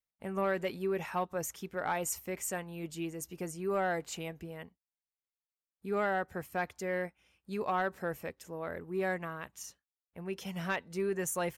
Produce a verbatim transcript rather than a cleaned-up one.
And Lord, that you would help us keep our eyes fixed on you, Jesus, because you are our champion. You are our perfecter. You are perfect, Lord. We are not. And we cannot do this life